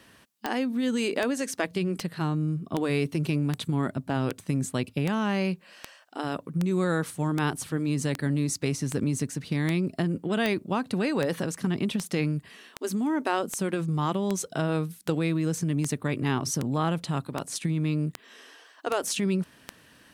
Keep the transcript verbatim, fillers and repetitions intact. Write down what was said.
I really, I was expecting to come away thinking much more about things like A I, uh, newer formats for music or new spaces that music's appearing. And what I walked away with, that was kind of interesting, was more about sort of models of the way we listen to music right now. So a lot of talk about streaming, about streaming.